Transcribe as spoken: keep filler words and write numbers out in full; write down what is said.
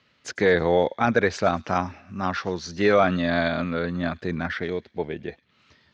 adresáta nášho zdieľania tej našej odpovede.